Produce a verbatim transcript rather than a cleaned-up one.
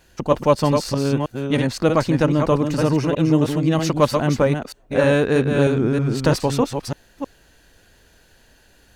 na przykład płacąc, nie wiem, w sklepach internetowych czy za różne inne usługi, na przykład w M-Pay, w ten sposób?